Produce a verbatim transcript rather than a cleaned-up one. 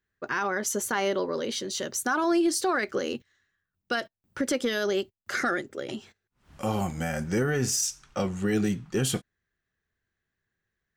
our societal relationships, not only historically, but particularly currently? Oh man, there is a really, there's a